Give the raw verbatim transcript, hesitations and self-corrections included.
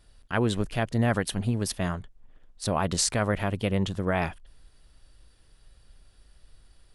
I was with Captain Everts when he was found, so I discovered how to get into the raft.